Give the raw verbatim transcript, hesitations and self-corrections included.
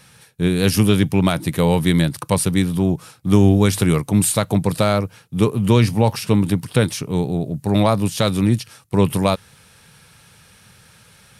ajuda diplomática, obviamente, que possa vir do, do exterior, como se está a comportar do, dois blocos que são muito importantes, o, o, por um lado os Estados Unidos, por outro lado